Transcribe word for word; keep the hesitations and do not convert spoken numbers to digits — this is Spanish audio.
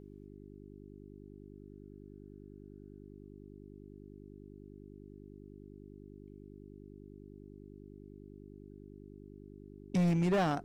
Y mirá,